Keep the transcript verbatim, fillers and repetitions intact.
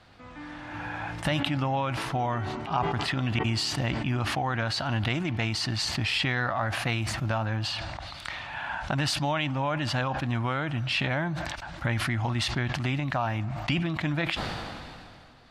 Thank you, Lord, for opportunities that you afford us on a daily basis to share our faith with others. And this morning, Lord, as I open your word and share, pray for your Holy Spirit to lead and guide, deepen conviction.